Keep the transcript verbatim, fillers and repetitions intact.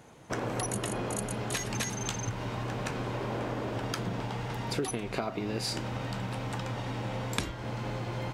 First, I'm gonna copy this.